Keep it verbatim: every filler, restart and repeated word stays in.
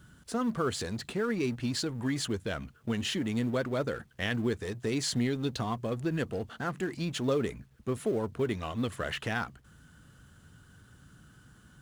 Some persons carry a piece of grease with them when shooting in wet weather, and with it they smear the top of the nipple after each loading before putting on the fresh cap.